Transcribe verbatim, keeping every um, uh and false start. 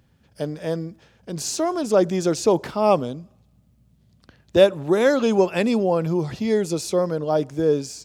And, and, and sermons like these are so common that rarely will anyone who hears a sermon like this